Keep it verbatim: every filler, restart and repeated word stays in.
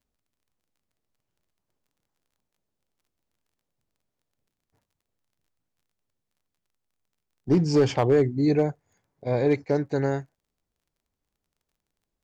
ليدز شعبية كبيرة. آه إيريك كانتنا.